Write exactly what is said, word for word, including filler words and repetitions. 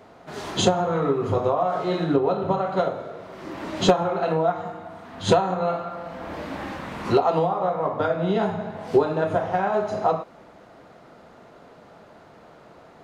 شهر الفضائل والبركات، شهر الأنواح، شهر الأنوار الربانية والنفحات.